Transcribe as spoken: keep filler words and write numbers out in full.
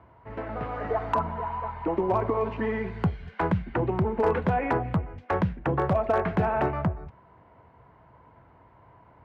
Don't the white grow the tree, don't the moon pull the fade, don't the stars light the sky.